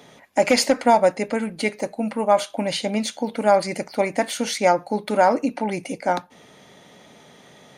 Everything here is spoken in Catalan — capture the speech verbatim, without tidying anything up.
Aquesta prova té per objecte comprovar els coneixements culturals i d'actualitat social, cultural i política.